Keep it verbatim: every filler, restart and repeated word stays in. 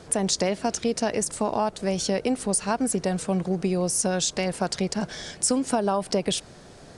Sein Stellvertreter ist vor Ort. Welche Infos haben Sie denn von Rubios Stellvertreter zum Verlauf der Gespräche?